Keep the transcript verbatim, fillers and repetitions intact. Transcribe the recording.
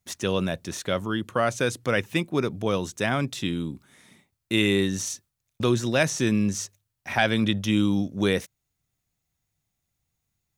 still in that discovery process. But I think what it boils down to is those lessons having to do with